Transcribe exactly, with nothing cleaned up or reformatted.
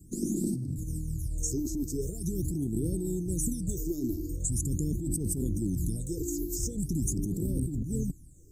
Слушайте Радио Крым Реалии на средних волнах. Частота пятьсот сорок девять килогерц в семь тридцать утра и днем.